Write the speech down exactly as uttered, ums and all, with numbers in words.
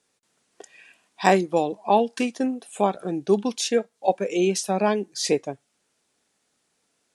Hy wol altiten foar in dûbeltsje op 'e earste rang sitte.